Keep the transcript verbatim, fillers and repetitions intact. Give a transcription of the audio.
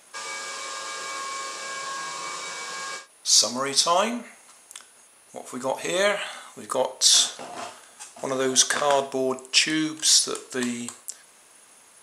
Summary time. What have we got here? We've got one of those cardboard tubes that the